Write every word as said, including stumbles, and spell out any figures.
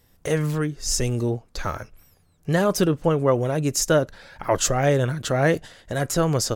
every single time. Now to the point where when I get stuck, I'll try it and I try it and I tell myself,